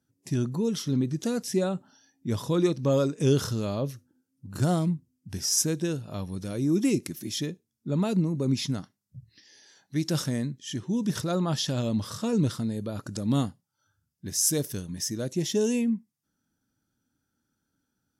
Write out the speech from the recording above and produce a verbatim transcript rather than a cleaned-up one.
תרגול של מדיטציה יכול להיות בעל ערך רב גם בסדר העבודה היהודי, כפי שלמדנו במשנה. וייתכן שהוא בכלל מה שהרמח"ל מכנה בהקדמה לספר מסילת ישרים,